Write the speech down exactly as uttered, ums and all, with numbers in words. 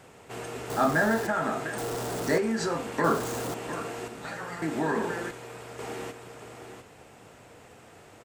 Americana, Days of Birth, Literary World.